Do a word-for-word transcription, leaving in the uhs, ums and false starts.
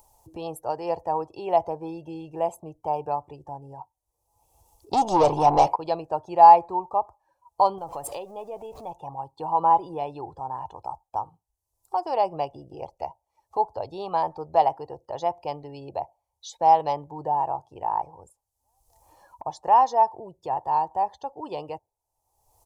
Pénzt ad érte, hogy élete végéig lesz mit tejbe aprítania. Ígérje meg, hogy amit a királytól kap, annak az egynegyedét nekem adja, ha már ilyen jó tanácsot adtam. Az öreg megígérte. Fogta a gyémántot, belekötötte a zsebkendőjébe, s felment Budára a királyhoz. A strázsák útját állták, csak úgy engedték,